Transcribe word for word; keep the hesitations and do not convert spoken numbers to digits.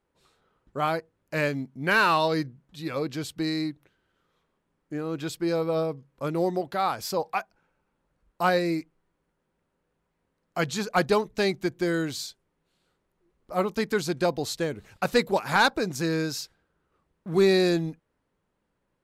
right? And now he'd, you know, just be, you know, just be a, a, a normal guy. So I, I, I just, I don't think that there's, I don't think there's a double standard. I think what happens is when